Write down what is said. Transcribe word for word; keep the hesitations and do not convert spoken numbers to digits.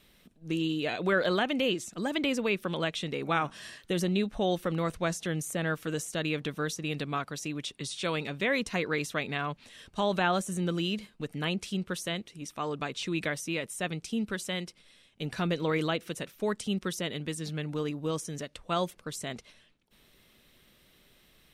The uh, we're eleven days, eleven days away from Election Day. Wow. There's a new poll from Northwestern Center for the Study of Diversity and Democracy, which is showing a very tight race right now. Paul Vallas is in the lead with nineteen percent. He's followed by Chuy Garcia at seventeen percent. Incumbent Lori Lightfoot's at fourteen percent, and businessman Willie Wilson's at twelve percent.